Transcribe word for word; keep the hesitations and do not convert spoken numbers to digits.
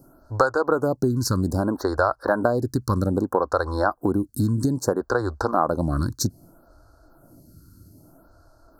ബദബ്രത pain സംവിധാനം ചെയ്ത രണ്ടായിരത്തി പന്ത്രണ്ടിൽ പുറത്തിറങ്ങിയ ഒരു ഇന്ത്യൻ ചരിത്ര യുദ്ധ നാടകമാണ് ചിത്രം.